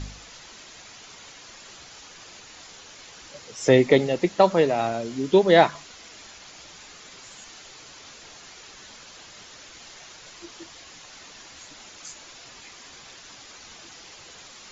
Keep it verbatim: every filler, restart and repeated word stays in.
Xê kênh TikTok hay là YouTube ấy à?